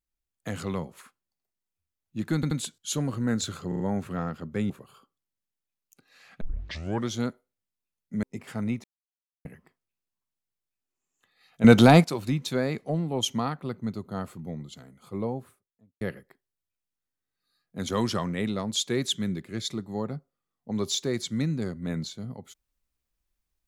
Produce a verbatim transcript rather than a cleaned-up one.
en geloof. Je kunt sommige mensen gewoon vragen, ben je gelovig? En worden ze, ik ga niet naar de kerk. En het lijkt of die twee onlosmakelijk met elkaar verbonden zijn, geloof en kerk. En zo zou Nederland steeds minder christelijk worden, omdat steeds minder mensen op